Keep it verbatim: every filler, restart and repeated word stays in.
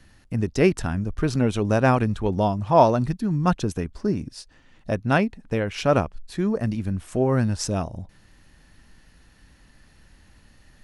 In the daytime, the prisoners are let out into a long hall and can do much as they please. At night, they are shut up, two and even four in a cell.